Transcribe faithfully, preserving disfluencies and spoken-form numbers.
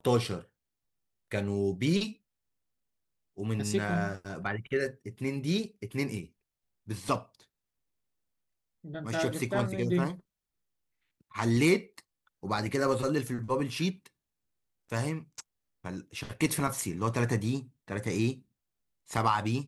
ستاشر كانوا بي، ومن نسيتهم. آه، بعد كده اتنين دي اتنين ايه بالظبط. ده انت ماشيه جبتها بسيكونس منين كده، دي؟ فاهم؟ حليت، وبعد كده بظلل في البابل شيت، فاهم؟ فشكيت في نفسي اللي هو تلاتة دي، تلاتة ايه، سبعة بي،